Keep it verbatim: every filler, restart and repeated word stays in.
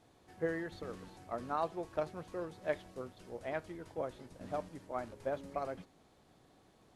Superior Service. Our knowledgeable customer service experts will answer your questions and help you find the best products